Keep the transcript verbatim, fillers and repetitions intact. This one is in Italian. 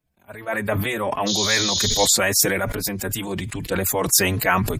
arrivare davvero a un governo che possa essere rappresentativo di tutte le forze in campo e